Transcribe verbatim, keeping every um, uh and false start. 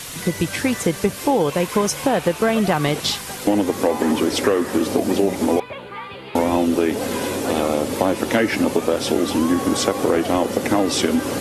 could be treated before they cause further brain damage. One of the problems with stroke is that there's often a lot around the uh, bifurcation of the vessels, and you can separate out the calcium.